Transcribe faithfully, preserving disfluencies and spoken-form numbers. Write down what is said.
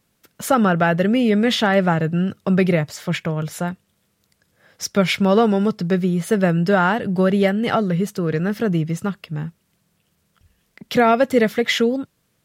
samarbeider mye med Skeiv Verden om begrepsforståelse. Spørsmålet om å måtte bevise hvem du er går igjen i alle historiene fra de vi snakker med. Kravet til refleksjon